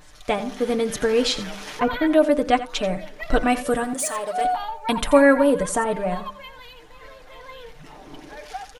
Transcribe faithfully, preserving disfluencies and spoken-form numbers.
Then, with an inspiration, I turned over the deck chair, put my foot on the side of it, and tore away the side rail.